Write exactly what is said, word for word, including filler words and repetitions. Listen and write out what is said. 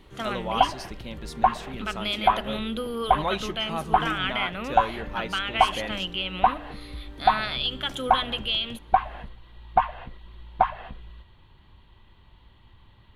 Aloasis, the campus ministry in Santiago. And while you should probably not uh, your high school Spanish game. ఇంకా చూడండి games